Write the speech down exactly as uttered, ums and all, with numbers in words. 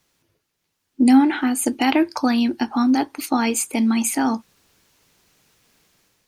None has a better claim upon that device than myself.